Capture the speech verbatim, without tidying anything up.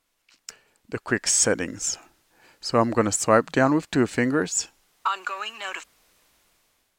the quick settings. So I'm going to swipe down with two fingers. Ongoing notif-